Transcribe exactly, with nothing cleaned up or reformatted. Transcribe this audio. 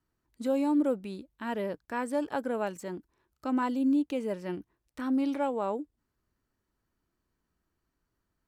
जयम रबि आरो काजल अग्रवालजों कमालीनि गेजेरजों तामिल रावआव